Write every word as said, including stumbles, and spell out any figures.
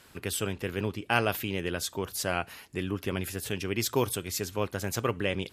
che sono intervenuti alla fine della scorsa dell'ultima manifestazione giovedì scorso, che si è svolta senza problemi.